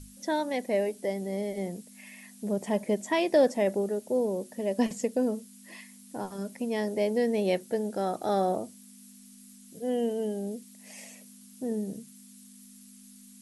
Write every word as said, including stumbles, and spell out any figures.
처음에 배울 때는 뭐 잘 그 차이도 잘 모르고 그래 가지고 어 그냥 내 눈에 예쁜 거 어. 음음. 음.